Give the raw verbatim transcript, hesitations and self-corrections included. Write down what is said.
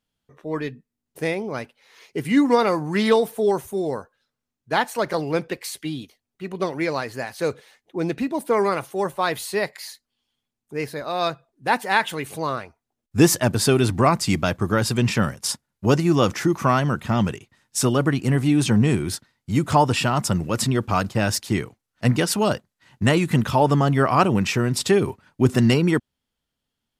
reported thing. Like if you run a real four four, that's like Olympic speed. People don't realize that. So when the people throw around a four five six, they say, uh, that's actually flying. This episode is brought to you by Progressive Insurance. Whether you love true crime or comedy, celebrity interviews or news, you call the shots on what's in your podcast queue. And guess what? Now you can call them on your auto insurance too with the Name Your